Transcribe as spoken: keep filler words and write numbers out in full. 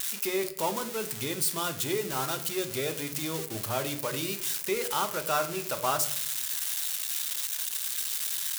કે કોમનવેલ્થ ગેમ્સમાં જે નાણાકીય ગેરરીતિઓ ઉઘાડી પડી તે આ પ્રકારની તપાસ